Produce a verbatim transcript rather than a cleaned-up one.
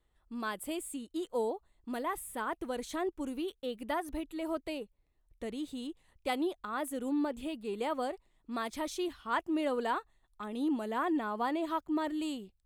माझे सी. ई. ओ. मला सात वर्षांपूर्वी एकदाच भेटले होते, तरीही त्यांनी आज रूममध्ये गेल्यावर माझ्याशी हात मिळवला आणि मला नावाने हाक मारली.